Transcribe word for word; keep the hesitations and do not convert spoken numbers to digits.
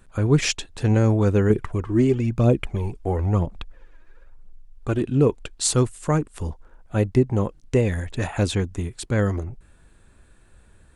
I wished to know whether it would really bite me or not, but it looked so frightful I did not dare to hazard the experiment.